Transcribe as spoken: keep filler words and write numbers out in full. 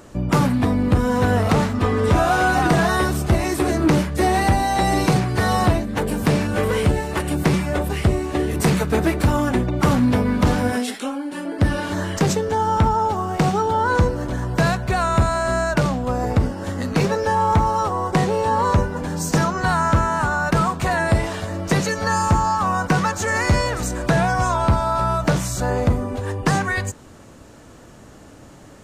On my mind, your love stays with me day and night. I can feel over here, I can feel over here. You take up every corner on my mind. What you gonna do now? Don't you know you're the one that got away? And even though, baby, I'm still not okay. Did you know that my dreams, they're all the same? Every